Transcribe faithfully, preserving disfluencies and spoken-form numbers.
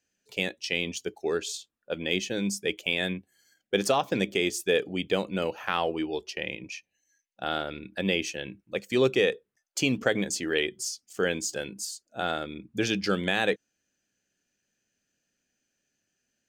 can't change the course of nations. They can, but it's often the case that we don't know how we will change um, a nation. Like if you look at teen pregnancy rates, for instance, um, there's a dramatic